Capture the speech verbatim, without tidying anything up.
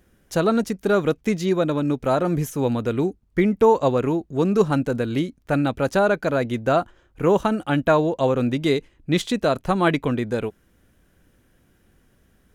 ಚಲನಚಿತ್ರ ವೃತ್ತಿಜೀವನವನ್ನು ಪ್ರಾರಂಭಿಸುವ ಮೊದಲು, ಪಿಂಟೋ ಅವರು ಒಂದು ಹಂತದಲ್ಲಿ ತನ್ನ ಪ್ರಚಾರಕರಾಗಿದ್ದ ರೋಹನ್ ಅಂಟಾವೊ ಅವರೊಂದಿಗೆ ನಿಶ್ಚಿತಾರ್ಥ ಮಾಡಿಕೊಂಡಿದ್ದರು.